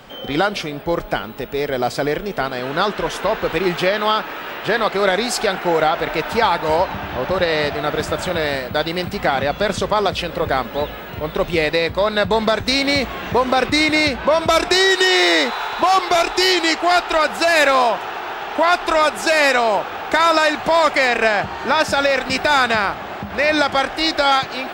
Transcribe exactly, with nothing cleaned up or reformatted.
Rilancio importante per la Salernitana e un altro stop per il Genoa. Genoa che ora rischia ancora perché Thiago, autore di una prestazione da dimenticare, ha perso palla a centrocampo, contropiede con Bombardini, Bombardini, Bombardini, Bombardini, quattro a zero, quattro a zero, cala il poker la Salernitana nella partita in